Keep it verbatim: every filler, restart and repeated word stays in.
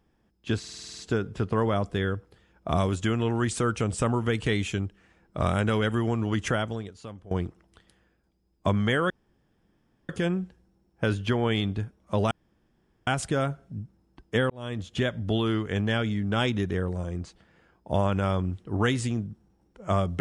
just to, to throw out there. Uh, I was doing a little research on summer vacation. Uh, I know everyone will be traveling at some point. American has joined Alaska Airlines, JetBlue, and now United Airlines on um, raising uh,